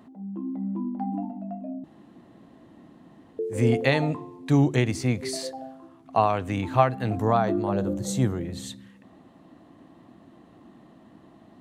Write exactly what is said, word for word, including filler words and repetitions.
The M two eighty-six are the hard and bright model of the series.